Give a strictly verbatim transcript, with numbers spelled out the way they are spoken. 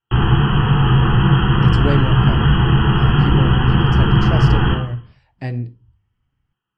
it's way more credible. Uh, people people tend to trust it more, and